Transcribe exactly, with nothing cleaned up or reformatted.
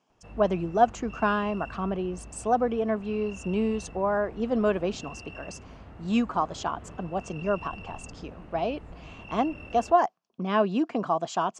Whether you love true crime or comedies, celebrity interviews, news, or even motivational speakers, you call the shots on what's in your podcast queue, right? And guess what? Now you can call the shots